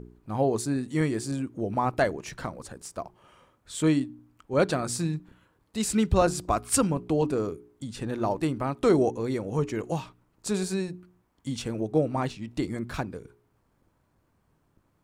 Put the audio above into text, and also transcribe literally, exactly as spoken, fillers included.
然后我是因为也是我妈带我去看，我才知道。所以我要讲的是 ，Disney Plus 把这么多的以前的老电影，把它对我而言，我会觉得哇，这就是以前我跟我妈一起去电影院看的